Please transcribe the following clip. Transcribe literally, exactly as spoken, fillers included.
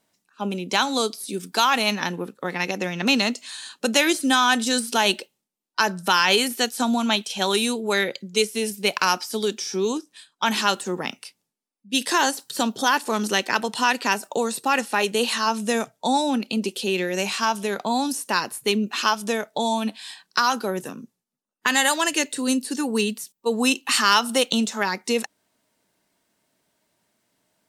how many downloads you've gotten, and we're, we're going to get there in a minute. But there is not just like advice that someone might tell you where this is the absolute truth on how to rank. Because some platforms like Apple Podcasts or Spotify, they have their own indicator. They have their own stats. They have their own algorithm. And I don't want to get too into the weeds, but we have the interactive